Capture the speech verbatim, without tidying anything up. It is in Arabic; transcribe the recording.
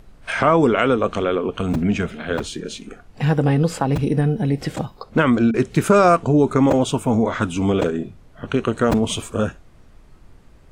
حاول على الأقل على الأقل ندمجها في الحياة السياسية. هذا ما ينص عليه إذن الاتفاق. نعم، الاتفاق هو كما وصفه أحد زملائي، حقيقة كان وصف